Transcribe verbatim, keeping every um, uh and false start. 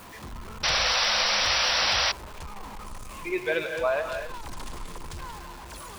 I think it's better than Flash.